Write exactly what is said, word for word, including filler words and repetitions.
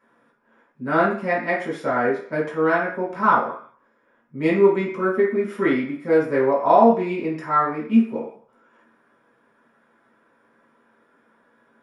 None can exercise a tyrannical power. Men will be perfectly free because they will all be entirely equal.